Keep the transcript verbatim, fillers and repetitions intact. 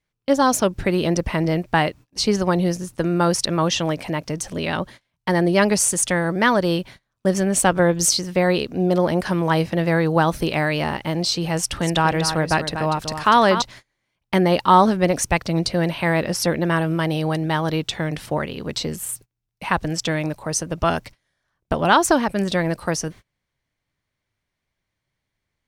is also pretty independent, but she's the one who's the most emotionally connected to Leo. And then the younger sister, Melody, lives in the suburbs. She's a very middle-income life in a very wealthy area, and she has twin daughters, daughters who are about to go off to college. And they all have been expecting to inherit a certain amount of money when Melody turned forty, which is happens during the course of the book. But what also happens during the course of